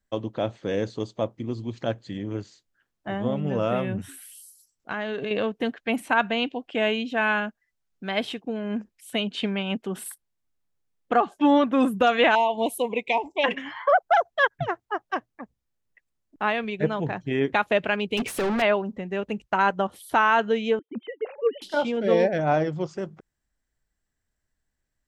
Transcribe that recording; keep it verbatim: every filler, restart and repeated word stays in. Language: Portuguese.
do café, suas papilas gustativas. Ai, Vamos meu lá. Deus. Ah, eu, eu tenho que pensar bem, porque aí já mexe com sentimentos profundos da minha alma sobre café. Ai, amigo, É não, ca- porque café pra mim tem que ser o mel, entendeu? Tem que estar adoçado e eu tenho que sentir o gostinho do. café, aí você